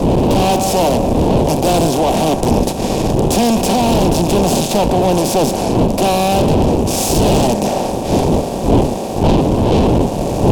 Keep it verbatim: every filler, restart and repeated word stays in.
God said, and that is what happened. Ten times in Genesis chapter one it says, God said.